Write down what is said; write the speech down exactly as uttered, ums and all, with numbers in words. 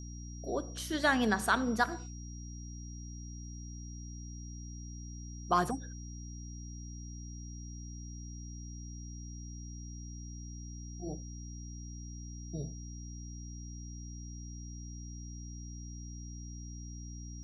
고추장이나 쌈장? 맞아? 어, 어.